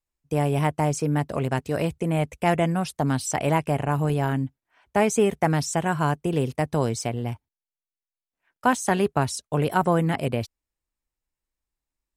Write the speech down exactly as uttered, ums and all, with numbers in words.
ja hätäisimmät olivat jo ehtineet käydä nostamassa eläkerahojaan tai siirtämässä rahaa tililtä toiselle. Kassalipas oli avoinna edessä.